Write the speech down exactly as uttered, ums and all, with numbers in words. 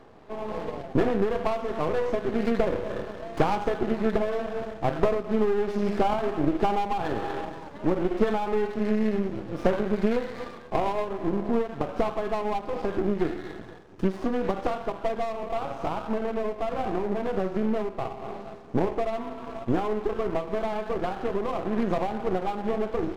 नहीं, मेरे पास एक और एक सर्टिफिकेट है। क्या सर्टिफिकेट है? अकबरुद्दीन ओवैसी का एक निकाहनामा है, वो निकाहनामे की सर्टिफिकेट, और उनको एक बच्चा पैदा हुआ तो सर्टिफिकेट। किसी भी बच्चा कब पैदा होता, सात महीने में होता या नौ महीने दस दिन में होता। मोहतरम, यहाँ उनको कोई मकबरा है तो जाके बोलो, अभी भी जबान को लगाम दिया मैं तो